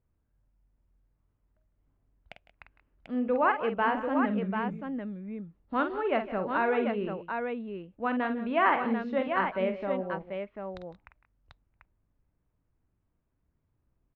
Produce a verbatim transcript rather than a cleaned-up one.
Ndoa ebaasa nam wiem. Hɔn ho yɛ fɛw ara yie. Wɔnam bea a nhwiren afɛɛfɛw wɔ.